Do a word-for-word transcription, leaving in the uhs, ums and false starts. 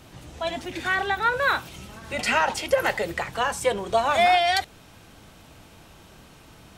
पहिले पिठार लगाउ न पिठार छिटा न कन काका सेनुर दह ए